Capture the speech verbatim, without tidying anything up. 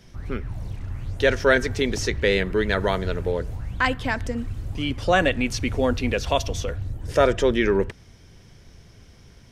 Hmm. Get a forensic team to sickbay and bring that Romulan aboard. Aye, Captain. The planet needs to be quarantined as hostile, sir. I thought I told you to report.